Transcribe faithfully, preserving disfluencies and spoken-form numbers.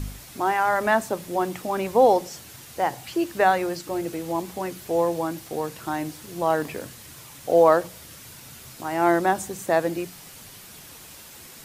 my R M S of one hundred twenty volts, that peak value is going to be one point four one four times larger. Or my R M S is seventy